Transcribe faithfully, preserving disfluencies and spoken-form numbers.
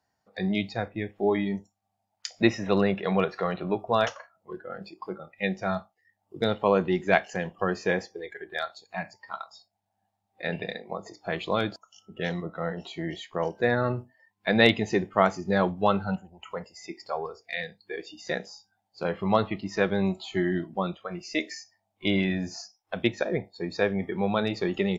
a new tab here for you. This is the link and what it's going to look like. We're going to click on enter. We're going to follow the exact same process, but then go down to add to cart. And then once this page loads, again, we're going to scroll down, and there you can see the price is now one hundred twenty-six dollars and thirty cents. So from one hundred fifty-seven dollars to one hundred twenty-six dollars is a big saving. So you're saving a bit more money, so you're getting